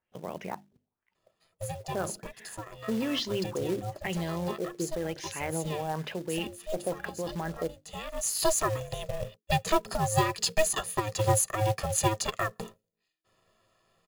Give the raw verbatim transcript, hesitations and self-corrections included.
the world yet. So, we usually wait. I know it's usually like societal norm to wait the first couple of months. Das Zusammenleben. Der Topco sagt bis auf Weiteres alle Konzerte ab.